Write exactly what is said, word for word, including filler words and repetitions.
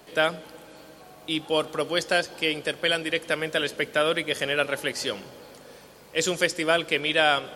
y por propuestas que interpelan directamente al espectador y que generan reflexión. Es un festival que mira